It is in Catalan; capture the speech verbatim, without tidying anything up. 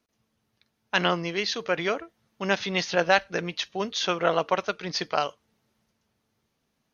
En el nivell superior, una finestra d'arc de mig punt sobre la porta principal.